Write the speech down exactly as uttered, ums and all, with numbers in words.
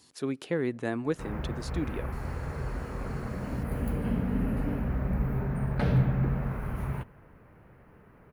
so he carried them with him to the studio.